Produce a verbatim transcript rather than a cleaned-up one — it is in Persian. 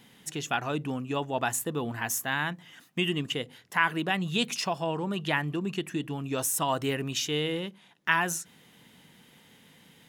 کشورهای دنیا وابسته به اون هستن، میدونیم که تقریباً یک چهارم گندمی که توی دنیا صادر میشه از